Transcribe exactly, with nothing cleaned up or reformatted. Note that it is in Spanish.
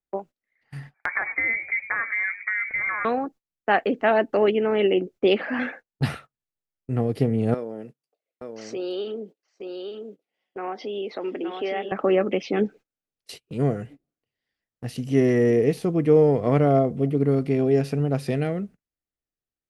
No, ta- estaba todo lleno de lentejas. No, qué miedo, weón. Sí, sí. No, sí, son brígidas las ollas a presión. Sí, weón. Así que eso, pues yo ahora, pues yo creo que voy a hacerme la cena, weón.